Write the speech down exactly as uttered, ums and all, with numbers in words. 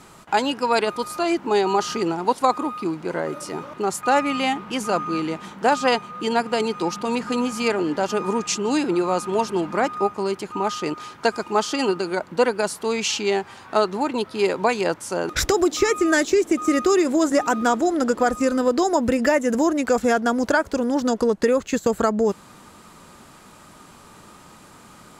Они говорят, вот стоит моя машина, вот вокруг и убирайте. Наставили и забыли. Даже иногда не то, что механизировано, даже вручную невозможно убрать около этих машин, так как машины дорогостоящие, дворники боятся. Чтобы тщательно очистить территорию возле одного многоквартирного дома, бригаде дворников и одному трактору нужно около трех часов работы.